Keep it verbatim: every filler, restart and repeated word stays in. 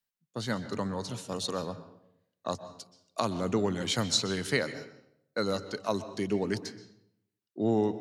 patienter, de jag träffar och sådär, va? Att alla dåliga känslor är fel. Eller att allt är dåligt. Och